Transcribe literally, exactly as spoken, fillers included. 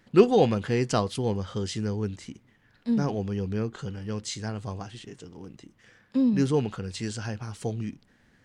如果我们可以找出我们核心的问题，嗯、那我们有没有可能用其他的方法去解决这个问题？嗯，例如说我们可能其实是害怕风雨，